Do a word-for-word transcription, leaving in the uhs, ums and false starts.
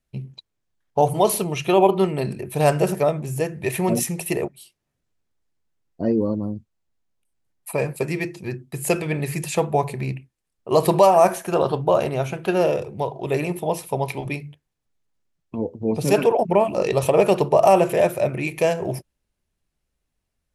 هو في مصر المشكله برضو ان ال- في الهندسه كمان بالذات بيبقى في مهندسين كتير قوي. ايوه انا. فاهم؟ فدي بت بت بتسبب ان في تشبع كبير. الاطباء على عكس كده، الاطباء يعني عشان كده م- قليلين في مصر فمطلوبين. هو هو بس هي فعلا. طول عمرها، لا خلي بالك الاطباء اعلى فئه في امريكا وفي